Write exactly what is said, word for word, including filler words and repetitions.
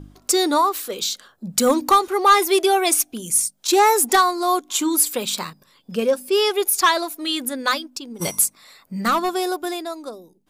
Turn off fish. Don't compromise with your recipes. Just download Choose Fresh app. Get your favorite style of meals in ninety minutes. Now available in Ungle.